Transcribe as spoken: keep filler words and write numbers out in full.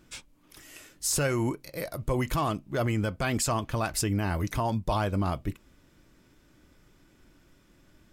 So, but we can't, I mean, the banks aren't collapsing now. We can't buy them up.